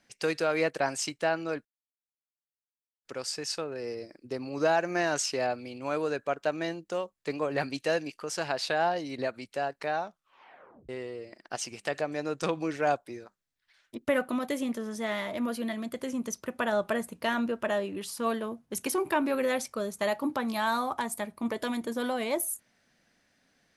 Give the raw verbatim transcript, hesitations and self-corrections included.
estoy todavía transitando el proceso de, de mudarme hacia mi nuevo departamento. Tengo la mitad de mis cosas allá y la mitad acá, eh, así que está cambiando todo muy rápido. Pero ¿cómo te sientes? O sea, emocionalmente te sientes preparado para este cambio, para vivir solo. Es que es un cambio drástico de estar acompañado a estar completamente solo es.